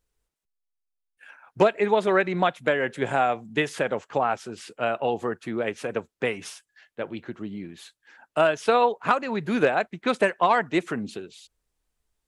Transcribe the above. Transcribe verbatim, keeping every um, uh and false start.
But it was already much better to have this set of classes uh, over to a set of base that we could reuse. Uh, so how did we do that? Because there are differences.